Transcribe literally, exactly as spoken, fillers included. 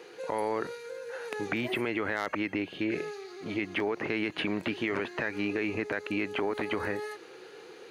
और बीच में जो है आप ये देखिए ये जोत है, ये चिमटी की व्यवस्था की गई है ताकि ये जोत जो है